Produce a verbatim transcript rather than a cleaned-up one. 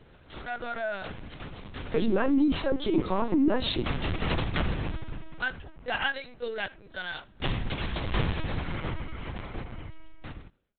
نداره. من نیستم که این کار نشه. من دهن این دولت میزنم.